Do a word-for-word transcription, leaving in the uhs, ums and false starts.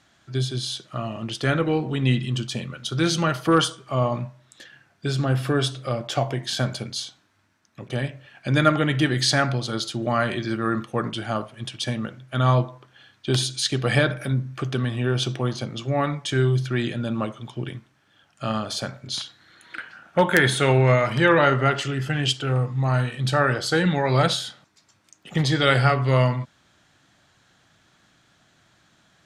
This is uh, understandable. We need entertainment. So this is my first. Um, this is my first uh, topic sentence. Okay, and then I'm going to give examples as to why it is very important to have entertainment, and I'll just skip ahead and put them in here. Supporting sentence one, two, three, and then my concluding uh, sentence. Okay, so uh, here I've actually finished uh, my entire essay, more or less. You can see that I have um,